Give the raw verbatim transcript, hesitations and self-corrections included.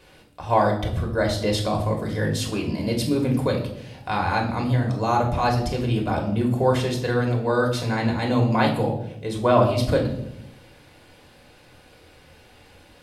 hard to progress disc golf over here in Sweden, and it's moving quick. Uh, I'm, I'm hearing a lot of positivity about new courses that are in the works, and I, I know Michael as well. He's putting